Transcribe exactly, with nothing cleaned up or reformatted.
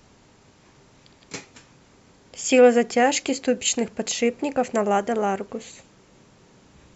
сила затяжки ступичных подшипников на лада ларгус